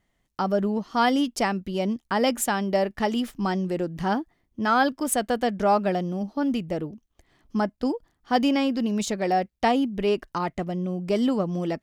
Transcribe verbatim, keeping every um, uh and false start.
ಅವರು ಹಾಲಿ champion Alexander Khalifman ವಿರುದ್ಧ ನಾಲ್ಕು ಸತತ ಡ್ರಾಗಳನ್ನು ಹೊಂದಿದ್ದರು ಮತ್ತು ಹದಿನೈದು ನಿಮಿಷಗಳ ಟೈ ಬ್ರೇಕ್ ಆಟವನ್ನು ಗೆಲ್ಲುವ ಮೂಲಕ